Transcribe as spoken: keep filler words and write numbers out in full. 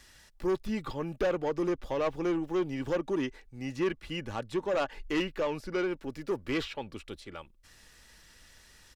প্রতি ঘন্টার বদলে ফলাফলের উপরে নির্ভর করে নিজের ফি ধার্য করা এই কাউন্সিলরের প্রতি তো বেশ সন্তুষ্ট ছিলাম।